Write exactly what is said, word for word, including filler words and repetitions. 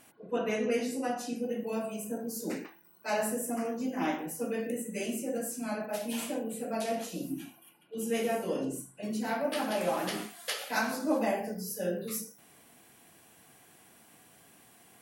o Poder Legislativo de Boa Vista do Sul, para a sessão ordinária, sob a presidência da senhora Patrícia Lúcia Bagatini. Os vereadores Antiágua Tabaioli, Carlos Roberto dos Santos,